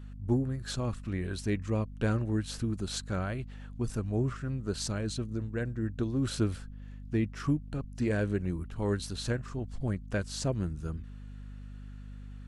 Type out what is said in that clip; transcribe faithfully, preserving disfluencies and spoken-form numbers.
booming softly as they dropped downwards through the sky, with a motion the size of them rendered delusive. They trooped up the avenue towards the central point that summoned them.